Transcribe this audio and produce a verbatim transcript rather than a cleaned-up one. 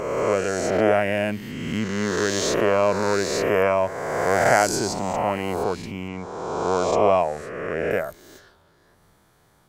whether it's D I N, E V, British scale, Nordic scale, or H A T system twenty, fourteen, or twelve, right there.